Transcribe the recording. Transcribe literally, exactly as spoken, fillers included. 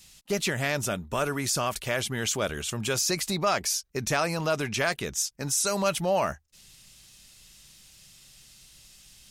Get your hands on buttery soft cashmere sweaters from just sixty bucks, Italian leather jackets, and so much more.